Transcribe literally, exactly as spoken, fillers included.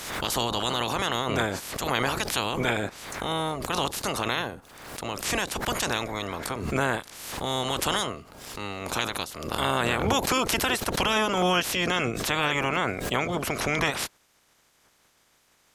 와서 너바나라고 하면은 네. 조금 애매하겠죠. 네. 어, 그래서 어쨌든 간에 정말 퀸의 첫 번째 내한 공연인 만큼 네. 어, 뭐 저는 음, 가야 될 것 같습니다. 아, 예. 뭐 그 기타리스트 브라이언 오월 씨는 제가 알기로는 영국의 무슨 공대